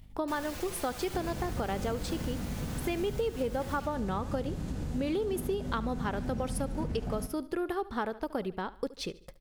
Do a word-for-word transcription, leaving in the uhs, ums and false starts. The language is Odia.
ଲୋକମାନଙ୍କୁ ସଚେତନତା କରାଯାଉଛି କି ସେମିତି ଭେଦଭାବ ନ କରି ମିଳିମିଶି ଆମ ଭାରତବର୍ଷକୁ ଏକ ସୁଦୃଢ଼ ଭାରତ କରିବା ଉଚିତ।